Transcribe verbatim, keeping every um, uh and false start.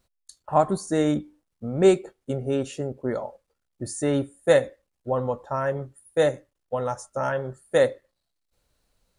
how to say make in Haitian Creole. You say fait one more time, fait one last time, fait.